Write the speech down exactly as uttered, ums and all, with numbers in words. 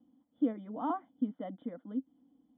"Here you are," he said cheerfully.